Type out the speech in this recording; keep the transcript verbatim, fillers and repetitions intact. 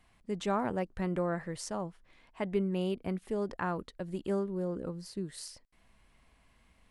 The jar, like Pandora herself, had been made and filled out of the ill will of Zeus.